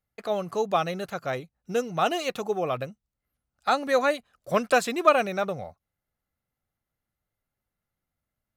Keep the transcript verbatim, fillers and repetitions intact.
एकाउन्टखौ बानायनो थाखाय नों मानो एथ' गोबाव लादों? आं बेवहाय घन्टासेनि बारा नेना दङ!